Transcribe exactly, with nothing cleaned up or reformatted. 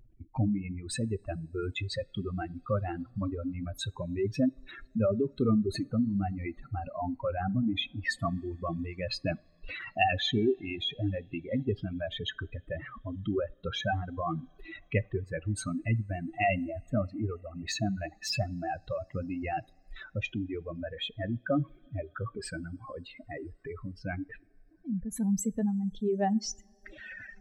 Comenius Egyetem Bölcsészettudományi Karán magyar-német szakon végzett, de a doktoranduszi tanulmányait már Ankarában és Isztambulban végezte. Első és eddig egyetlen verses kötete a Duett a sárban. kétezer-huszonegyben elnyerte az Irodalmi Szemle Szemmel tartva díját. A stúdióban Veres Erika. Erika, köszönöm, hogy eljöttél hozzánk. Én köszönöm szépen a meghívást.